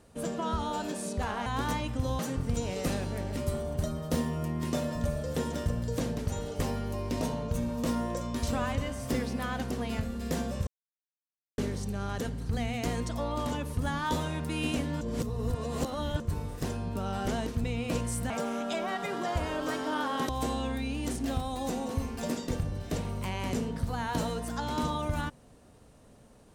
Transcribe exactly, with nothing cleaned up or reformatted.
Upon the sky, glory there. Try this, there's not a plant. There's not a plant or flower below, but makes the everywhere my God glory is known, and clouds around.